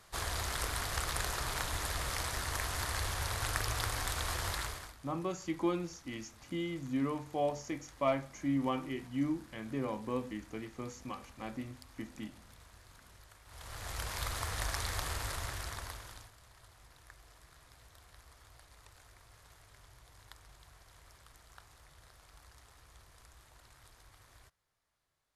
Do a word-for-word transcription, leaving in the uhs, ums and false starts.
Number sequence is T zero four six five three one eight U and date of birth is thirty-first March nineteen fifty.